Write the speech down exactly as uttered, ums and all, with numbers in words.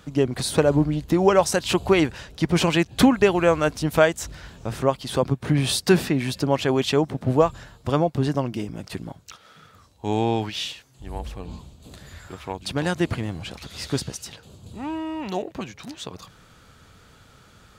game, que ce soit la mobilité ou alors cette shockwave qui peut changer tout le déroulé en un teamfight. Il va falloir qu'il soit un peu plus stuffé justement Xiao et Xiao pour pouvoir vraiment peser dans le game actuellement. Oh oui, il va en falloir. Il va falloir tu m'as l'air déprimé mon cher, qu'est-ce que se passe-t-il? mmh, Non, pas du tout, ça va très bien.